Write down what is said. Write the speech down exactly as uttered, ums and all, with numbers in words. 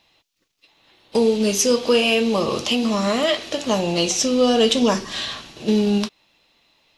Ừ, ngày xưa quê em ở Thanh Hóa, tức là ngày xưa nói chung là ừm,